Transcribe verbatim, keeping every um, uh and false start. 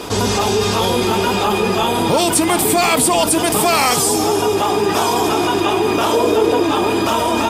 Ultimate Fabs, Ultimate Fabs.